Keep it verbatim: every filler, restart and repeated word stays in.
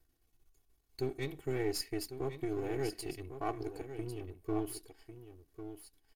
To increase his popularity in public opinion polls,